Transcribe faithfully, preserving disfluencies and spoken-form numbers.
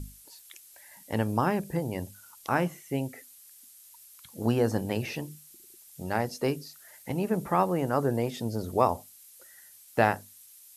And in my opinion, I think we as a nation, United States, and even probably in other nations as well, that